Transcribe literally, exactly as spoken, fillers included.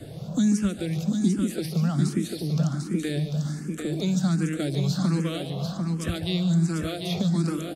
은사들이 있었으면 안 수 있었습니다. 근데 그 은사들을 가지고 서로가 자기 은사가 최고다